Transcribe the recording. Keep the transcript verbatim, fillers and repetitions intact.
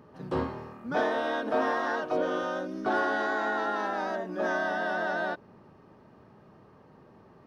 Manhattan Madness.